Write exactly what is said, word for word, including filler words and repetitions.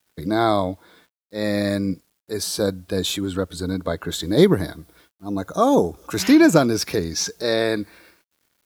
now, and it said that she was represented by Christina Abraham. And I'm like, oh, Christina's on this case. And